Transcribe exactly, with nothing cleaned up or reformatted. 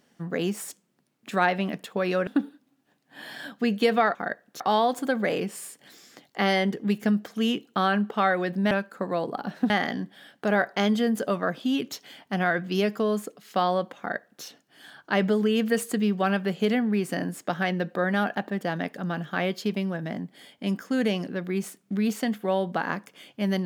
race driving a Toyota. We give our heart all to the race, and we complete on par with Meta Corolla. But our engines overheat and our vehicles fall apart. I believe this to be one of the hidden reasons behind the burnout epidemic among high-achieving women, including the re- recent rollback in the